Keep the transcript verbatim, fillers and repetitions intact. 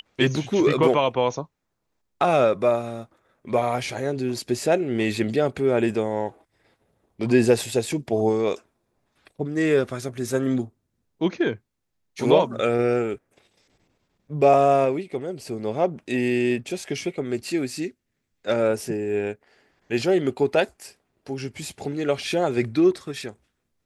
Et Et tu, tu beaucoup, fais euh, quoi bon, par rapport à ça? ah, bah, bah, je fais rien de spécial, mais j'aime bien un peu aller dans, dans des associations pour euh, promener, euh, par exemple, les animaux. Ok, Tu vois? honorable. Euh, bah oui, quand même, c'est honorable. Et tu vois ce que je fais comme métier aussi? Euh, c'est les gens, ils me contactent pour que je puisse promener leur chien avec d'autres chiens.